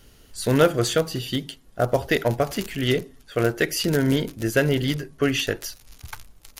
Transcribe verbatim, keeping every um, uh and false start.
Son œuvre scientifique a porté en particulier sur la taxinomie des annélides polychètes.